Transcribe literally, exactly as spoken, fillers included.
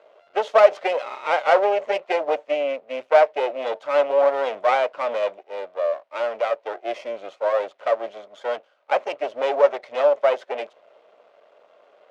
this fight's going. I, I really think that with the, the fact that you know Time Warner and Viacom have, have uh, ironed out their issues as far as coverage is concerned, I think this Mayweather Canelo fight's going to